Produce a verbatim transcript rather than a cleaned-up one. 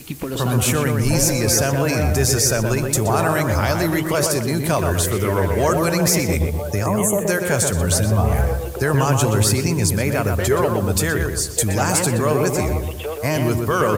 From ensuring easy assembly and disassembly to honoring highly requested new colors for their award-winning seating, they always have their customers in mind. Their modular seating is made out of durable materials to last and grow with you. And with Burrow